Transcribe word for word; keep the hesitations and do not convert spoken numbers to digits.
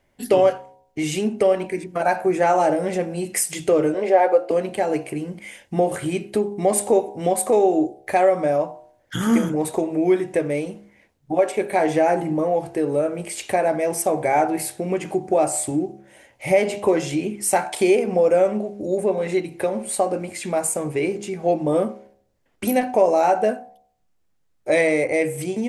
Tó- Gin tônica de maracujá, laranja, mix de toranja, água tônica e alecrim, mojito, Moscow, Moscow Caramel, que tem o Moscow Mule também, vodka cajá, limão, hortelã, mix de caramelo salgado, espuma de cupuaçu, Red Koji, saquê, morango, uva, manjericão, soda mix de maçã verde, romã, pina colada, é, é vinho.